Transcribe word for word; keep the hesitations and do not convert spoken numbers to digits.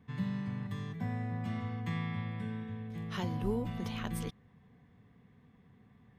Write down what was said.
Hallo und herzlich